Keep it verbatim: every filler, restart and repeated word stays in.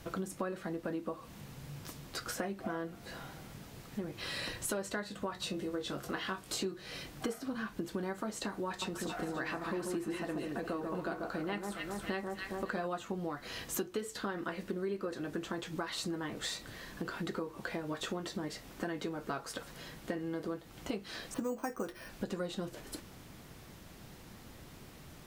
not going to spoil it for anybody, but fuck's sake, man. Anyway, so I started watching the originals, and I have to, this is what happens whenever I start watching something where I have a whole season ahead of me. I go, oh my god, okay, next, next, okay, I'll watch one more. So this time I have been really good, and I've been trying to ration them out and kind of go, okay, I'll watch one tonight, then I do my blog stuff, then another one thing. So they've been quite good, but the originals,